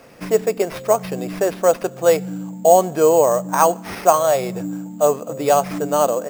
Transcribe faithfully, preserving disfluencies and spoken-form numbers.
specific instruction. He says for us to play on dehors, outside of the ostinato.